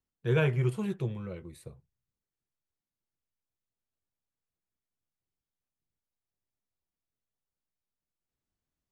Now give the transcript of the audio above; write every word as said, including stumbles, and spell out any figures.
내가 알기로 초식 동물로 알고 있어.